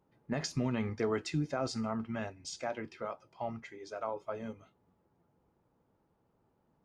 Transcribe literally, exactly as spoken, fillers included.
Next morning there were two thousand armed men scattered throughout the palm trees at Al-Fayoum.